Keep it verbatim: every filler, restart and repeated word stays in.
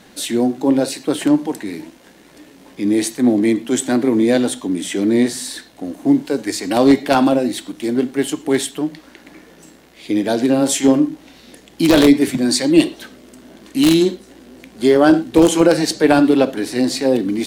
Con la situación porque en este momento están reunidas las comisiones conjuntas de Senado y Cámara discutiendo el presupuesto general de la Nación y la ley de financiamiento, y llevan dos horas esperando la presencia del ministro